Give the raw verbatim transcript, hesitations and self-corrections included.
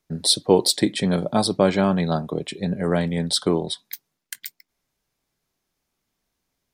supports teaching of Azerbaijani language in Iranian schools.